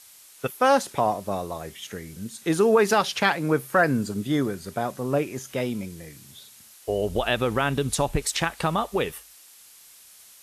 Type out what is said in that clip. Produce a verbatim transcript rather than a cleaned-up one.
The first part of our live streams is always us chatting with friends and viewers about the latest gaming news. Or whatever random topics chat come up with.